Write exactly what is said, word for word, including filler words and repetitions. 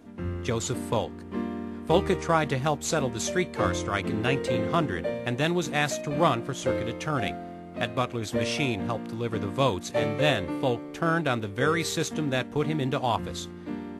Joseph Folk. Folk had tried to help settle the streetcar strike in nineteen hundred and then was asked to run for circuit attorney. At Butler's machine helped deliver the votes, and then Folk turned on the very system that put him into office.